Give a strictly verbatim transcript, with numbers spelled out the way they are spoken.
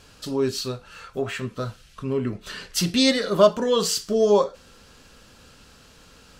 сводится, в общем-то, к нулю. Теперь вопрос по